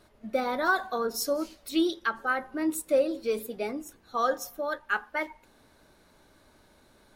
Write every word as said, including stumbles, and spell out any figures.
There are also three apartment-style residence halls for upper